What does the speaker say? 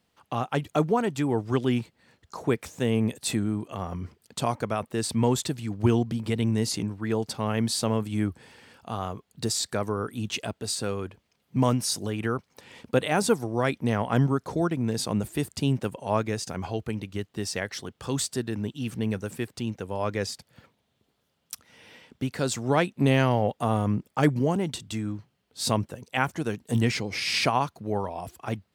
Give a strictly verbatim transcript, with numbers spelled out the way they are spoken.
Uh, I, I want to do a really quick thing to um, talk about this. Most of you will be getting this in real time. Some of you uh, discover each episode months later. But as of right now, I'm recording this on the fifteenth of August. I'm hoping to get this actually posted in the evening of the fifteenth of August. Because right now, um, I wanted to do something. After the initial shock wore off, I